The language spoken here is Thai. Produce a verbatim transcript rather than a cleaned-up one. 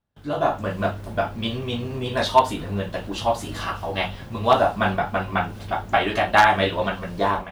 แล้วแบบเหมือนแบบแบบมิ้นมิ้นมิ้นน่ะชอบสีน้ำเงินแต่กูชอบสีขาวไงมึงว่าแบบมันแบบมันมันแบบไปด้วยกันได้ไหมหรือว่ามันมันยากไหม